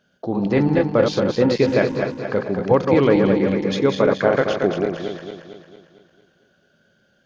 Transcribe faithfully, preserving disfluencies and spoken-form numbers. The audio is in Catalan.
Condemna per sentència ferma, que comporti la inhabilitació per a càrrecs públics.